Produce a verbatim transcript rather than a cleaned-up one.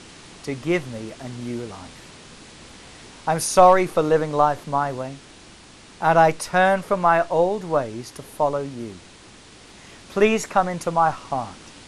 to give me a new life. I'm sorry for living life my way, and I turn from my old ways to follow you. Please come into my heart